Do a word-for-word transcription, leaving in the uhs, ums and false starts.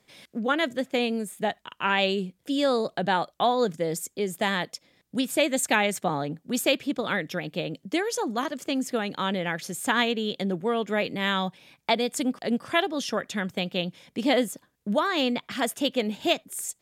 One of the things that I feel about all of this is that we say the sky is falling. We say people aren't drinking. There's a lot of things going on in our society, in the world right now, and it's inc- incredible short-term thinking because wine has taken hits